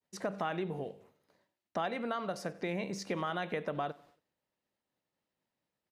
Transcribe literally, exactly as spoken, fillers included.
इसका तालिब हो, तालिब नाम रख सकते हैं। इसके माना के एतबार